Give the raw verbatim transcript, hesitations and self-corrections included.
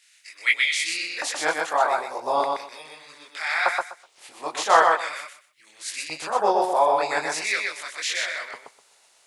And when you see mischief trotting along the lonely path, if you look sharp enough, you will see trouble following on his heels like a shadow.